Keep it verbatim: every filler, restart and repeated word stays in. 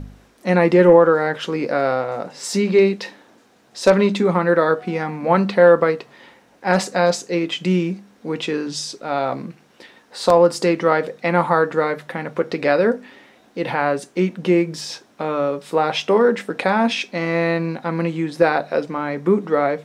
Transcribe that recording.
And I did order actually a Seagate seventy-two hundred R P M one terabyte S S H D, which is um, solid state drive and a hard drive kind of put together. It has eight gigs of flash storage for cache, and I'm going to use that as my boot drive.